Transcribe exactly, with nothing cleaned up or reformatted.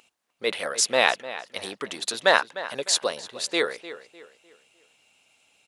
made Harris mad, and he produced his map and explained his theory.